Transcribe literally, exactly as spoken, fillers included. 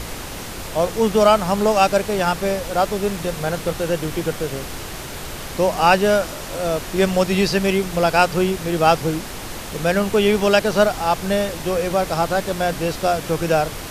और उस दौरान हम लोग आकर के यहाँ पे रातों दिन मेहनत करते थे, ड्यूटी करते थे। तो आज पीएम मोदी जी से मेरी मुलाकात हुई, मेरी बात हुई, तो मैंने उनको ये भी बोला कि सर आपने जो एक बार कहा था कि मैं देश का चौकीदार